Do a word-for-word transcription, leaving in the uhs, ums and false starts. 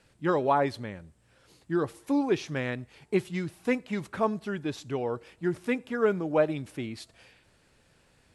You're a wise man. You're a foolish man if you think you've come through this door, you think you're in the wedding feast,